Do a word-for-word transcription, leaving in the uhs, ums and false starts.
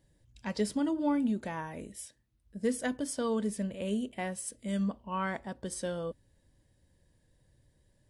I just want to warn you guys, this episode is an A S M R episode.